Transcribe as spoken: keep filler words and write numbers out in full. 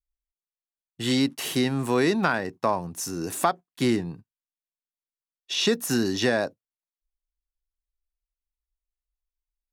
以天為乃當之法經，識之曰：